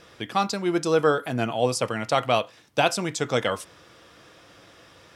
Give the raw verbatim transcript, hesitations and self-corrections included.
the content we would deliver, and then all the stuff we're going to talk about. That's when we took like our